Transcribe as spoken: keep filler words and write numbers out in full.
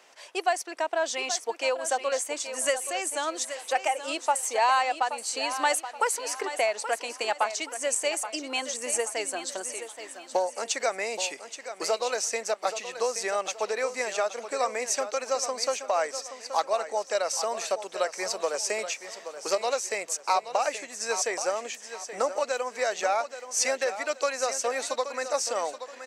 E vai explicar pra gente, explicar porque pra os gente, adolescentes de dezesseis anos já querem ir passear, e parintins, mas quais são os critérios para quem tem a partir de dezesseis e menos de dezesseis anos, Francisco? Bom, antigamente, os adolescentes a partir de doze anos poderiam viajar tranquilamente sem autorização dos seus pais. Agora, com a alteração do Estatuto da Criança e Adolescente, os adolescentes abaixo de dezesseis anos não poderão viajar sem a devida autorização e a sua documentação.